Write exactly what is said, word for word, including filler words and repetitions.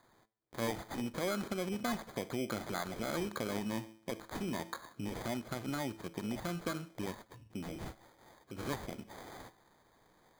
Cześć i czołem, szanowni państwo, tu Łukasz Lamza i kolejny odcinek miesiąca w nauce. Tym miesiącem jest dziś wrzesień.